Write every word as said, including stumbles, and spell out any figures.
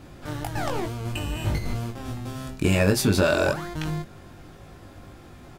Yeah, this was a